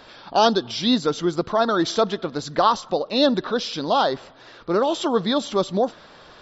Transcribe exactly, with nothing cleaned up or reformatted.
on Jesus, who is the primary subject of this gospel and the Christian life, but it also reveals to us more